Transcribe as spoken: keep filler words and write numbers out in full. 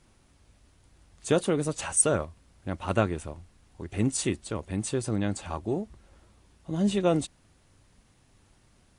지하철역에서 잤어요. 그냥 바닥에서. 거기 벤치 있죠. 벤치에서 그냥 자고 한 한 시간